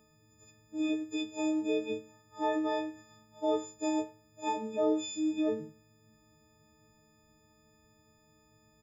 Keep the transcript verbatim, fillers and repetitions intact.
Independent, Herman, Foster, and Yoshida.